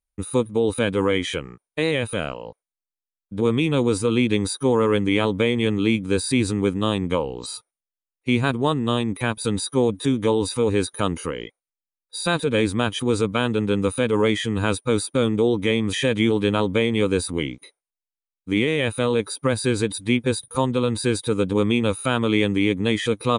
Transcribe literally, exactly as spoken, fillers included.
Football Federation, A F L. Dwamena was the leading scorer in the Albanian league this season with nine goals. He had won nine caps and scored two goals for his country. Saturday's match was abandoned and the federation has postponed all games scheduled in Albania this week. The A F L expresses its deepest condolences to the Dwamena family and the Ignatia Club